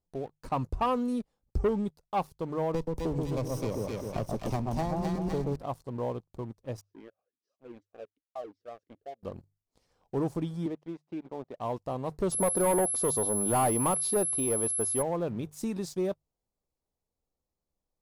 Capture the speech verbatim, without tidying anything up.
på kampanj punkt aftonbladet punkt se. Alltså kampanj punkt aftonbladet punkt se. Allsvenskan podden. Och då får du givetvis tillgång till allt annat plusmaterial också, såsom live-matcher, tv-specialer, mitt sillsvep